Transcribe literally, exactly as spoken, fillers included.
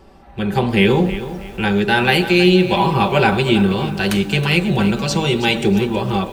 Mình không hiểu là người ta lấy cái vỏ hộp đó làm cái gì nữa. Tại vì cái máy của mình nó có số email trùng với vỏ hộp.